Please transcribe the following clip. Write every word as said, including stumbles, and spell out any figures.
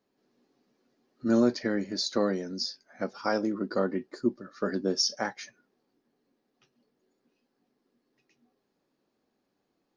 Military historians have highly regarded Cooper for this action.